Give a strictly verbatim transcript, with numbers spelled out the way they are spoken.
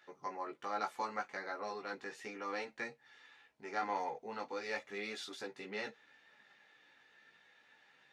como todas las formas que agarró durante el siglo veinte, digamos, uno podía escribir sus sentimientos.